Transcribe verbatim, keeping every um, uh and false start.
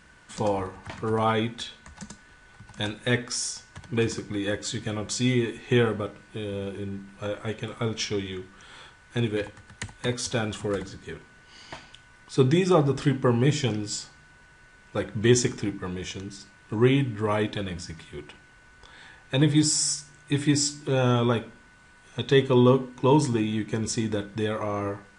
for right, and X, basically X you cannot see it here, but uh, in I, I can I'll show you. Anyway, X stands for execute. So these are the three permissions, like basic three permissions: read, write, and execute. And if you if you uh, like uh, take a look closely, you can see that there are